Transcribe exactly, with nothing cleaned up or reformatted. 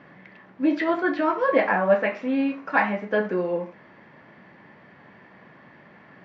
which was a drama that I was actually quite hesitant to